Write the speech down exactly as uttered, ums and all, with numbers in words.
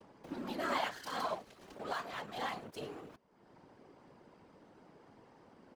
ไม่ได้อะข้าวกูลางานไม่ได้จริง